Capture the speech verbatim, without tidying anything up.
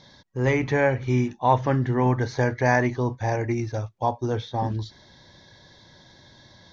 Later he often wrote satirical parodies of popular songs.